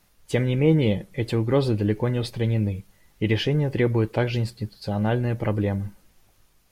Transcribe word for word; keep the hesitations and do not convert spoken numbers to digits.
Тем не менее, эти угрозы далеко не устранены, и решения требуют также институциональные проблемы.